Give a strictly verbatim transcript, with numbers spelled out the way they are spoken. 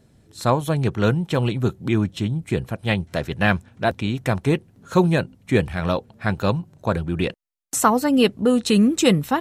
sáu doanh nghiệp lớn trong lĩnh vực bưu chính chuyển phát nhanh tại Việt Nam đã ký cam kết không nhận chuyển hàng lậu, hàng cấm qua đường bưu điện. sáu doanh nghiệp bưu chính chuyển phát